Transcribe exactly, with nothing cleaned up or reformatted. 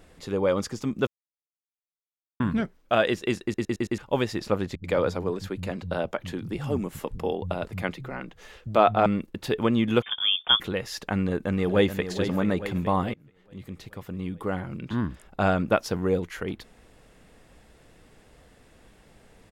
to the away ones because the, the No. Uh, is, is, is, is, is obviously it's lovely to go, as I will this weekend, uh, back to the home of football, uh, the county ground. But um, to, when you look at the list and the, and the away and fixtures, the away and when they combine, and you can tick off a new ground, mm. um, that's a real treat.